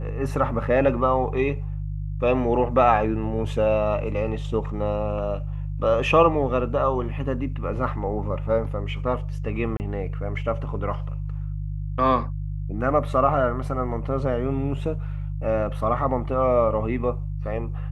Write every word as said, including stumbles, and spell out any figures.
اسرح بخيالك بقى وايه، فاهم، وروح بقى عيون موسى، العين السخنة بقى، شرم وغردقة والحتت دي بتبقى زحمة اوفر، فاهم، فمش هتعرف تستجم هناك، فاهم، مش هتعرف تاخد راحتك. اه. انما بصراحة يعني مثلا منطقة زي عيون موسى، آه، بصراحة منطقة رهيبة، فاهم.